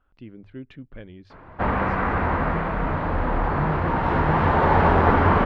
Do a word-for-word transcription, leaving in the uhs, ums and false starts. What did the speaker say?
Even threw two pennies.